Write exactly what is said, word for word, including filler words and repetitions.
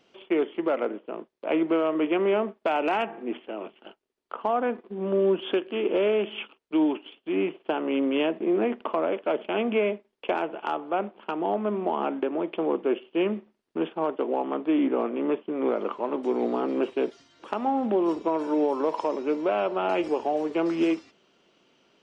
سیاسی بلدم. اگه به من بگم میگم بلد نیستم. مثلا کار موسیقی، عشق، دوستی، صمیمیت، اینا کارهای قشنگه که از اول تمام معلمایی که ما داشتیم مثل حاج محمد ایرانی، مثل نورعلی خان برومند، مثل تمام بزرگان، روح الله خالقی و و اگه بخوام بگم یک